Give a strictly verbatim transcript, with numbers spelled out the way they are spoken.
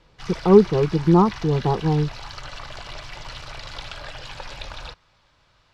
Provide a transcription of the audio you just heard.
But Ojo did not feel that way.